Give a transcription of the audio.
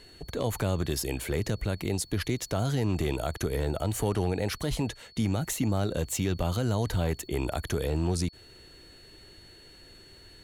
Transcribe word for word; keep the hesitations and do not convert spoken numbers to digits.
Hauptaufgabe des Inflator-Plugins besteht darin, den aktuellen Anforderungen entsprechend die maximal erzielbare Lautheit in aktuellen Musik